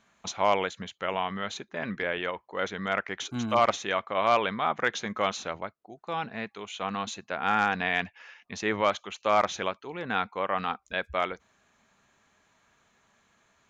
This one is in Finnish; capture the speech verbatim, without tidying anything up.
hallis, missä pelaa myös sitten N B A-joukkue. Esimerkiksi mm. Stars jakaa hallin Mavericksin kanssa, ja vaikka kukaan ei tule sanoa sitä ääneen, niin siinä vaiheessa, kun Starsilla tuli nämä koronaepäilyt,